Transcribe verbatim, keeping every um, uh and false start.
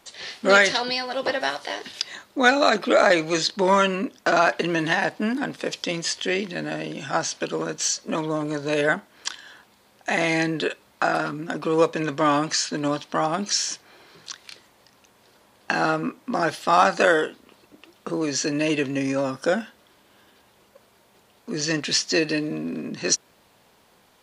Can right. you tell me a little bit about that? Well, I, grew, I was born uh, in Manhattan on fifteenth street in a hospital that's no longer there. And um, I grew up in the Bronx, the North Bronx. Um, my father, who is a native New Yorker, was interested in history.